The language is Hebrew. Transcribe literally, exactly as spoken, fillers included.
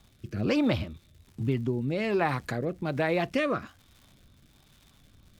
התעלם מהם, בדומה להכרות מדעי הטבע.